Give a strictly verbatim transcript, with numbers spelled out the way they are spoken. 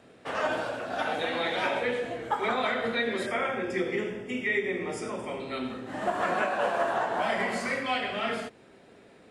They were like, oh, fish. Well, everything was fine until he, he gave him my cell phone number. He seemed like a nice